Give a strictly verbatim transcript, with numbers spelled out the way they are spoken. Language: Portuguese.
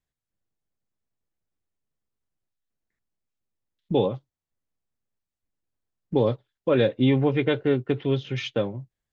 Boa, boa. Olha, e eu vou ficar com, a com a tua sugestão.